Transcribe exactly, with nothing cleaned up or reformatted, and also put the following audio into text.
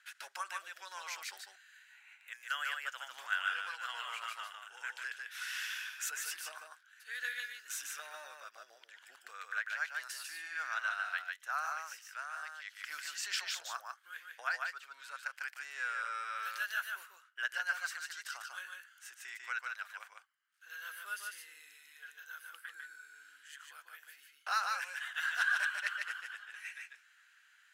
T'en parles des ronds-points dans la chanson? Non, il n'y a pas de ronds-points. Non, non, non. Salut Sylvain. Salut David. Sylvain, membre du groupe Black Jack, bien sûr, à la guitare, Sylvain, qui écrit aussi ses chansons. Hein. Ouais, tu vas nous interpréter... La dernière fois. La dernière fois, c'est le titre? C'était quoi la dernière fois? La dernière fois, c'est la dernière fois que je crois après une fille. Ah ouais.